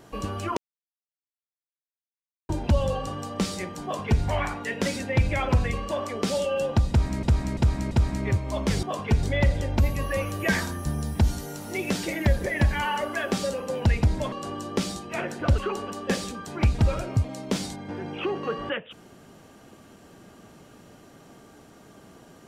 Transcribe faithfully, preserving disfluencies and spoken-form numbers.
You and fucking art that niggas ain't got on their fucking walls. And fucking fucking mansions niggas ain't got. Niggas can't even pay the I R S, let alone they fucking. You gotta tell the truth to set you free, son. The truth will set you.